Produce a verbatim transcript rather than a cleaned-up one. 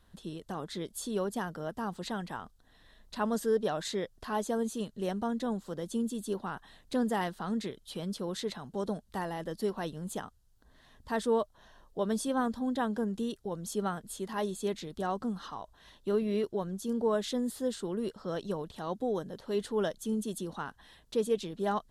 导致汽油价格大幅上涨。查莫斯表示，他相信联邦政府的经济计划正在防止全球市场波动带来的最坏影响。他说，我们希望通胀更低，我们希望其他一些指标更好。由于我们经过深思熟虑和有条不紊地推出了经济计划，这些指标